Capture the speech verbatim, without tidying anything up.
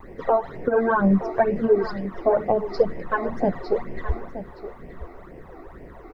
Both pronouns are used for object and subject.